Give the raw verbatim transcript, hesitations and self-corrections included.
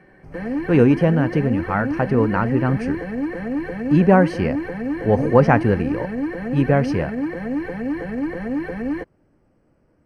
说有一天呢，这个女孩她就拿出一张纸，一边写我活下去的理由，一边写